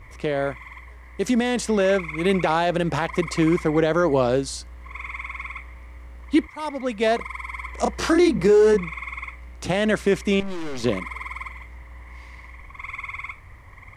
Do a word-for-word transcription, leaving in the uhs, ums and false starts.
care. If you managed to live, you didn't die of an impacted tooth or whatever it was, you probably get a pretty good ten or fifteen years in.